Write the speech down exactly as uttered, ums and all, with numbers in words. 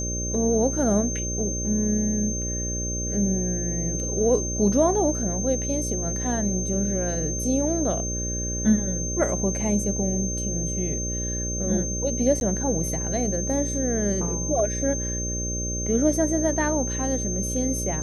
我我可能我嗯嗯，我古装的我可能会偏喜欢看就是金庸的，嗯偶尔会看一些宫廷剧。嗯，嗯，我比较喜欢看武侠类的，但是如哦，果是比如说像现在大陆拍的什么仙侠。